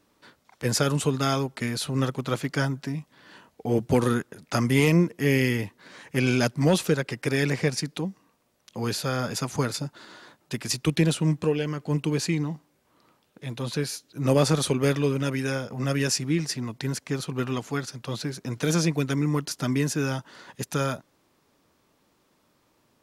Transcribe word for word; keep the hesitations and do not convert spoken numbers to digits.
pensar un soldado que es un narcotraficante, o por también eh, el, la atmósfera que crea el ejército, o esa, esa fuerza, de que si tú tienes un problema con tu vecino, entonces no vas a resolverlo de una, vida, una vía civil, sino tienes que resolverlo a la fuerza. Entonces, entre esas cincuenta mil muertes también se da esta